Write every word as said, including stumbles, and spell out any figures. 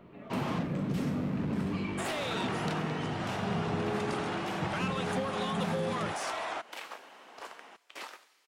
Battling for it along the boards.